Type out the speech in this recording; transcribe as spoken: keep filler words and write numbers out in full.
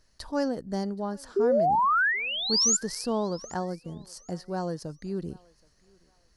Toilet then wants harmony, which is the soul of elegance as well as of beauty.